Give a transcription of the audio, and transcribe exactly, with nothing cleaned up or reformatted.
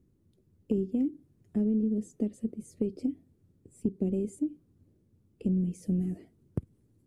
Ella ha venido a estar satisfecha si parece que no hizo nada.